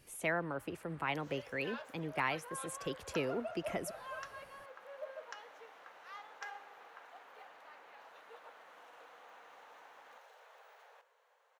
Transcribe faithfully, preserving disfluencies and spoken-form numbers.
Sarah Murphy from Vinyl Bakery. And you guys, this is take two because